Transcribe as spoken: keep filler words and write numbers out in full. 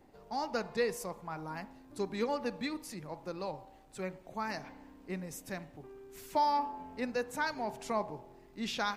all the days of my life to behold the beauty of the Lord, to inquire in his temple. For in the time of trouble he shall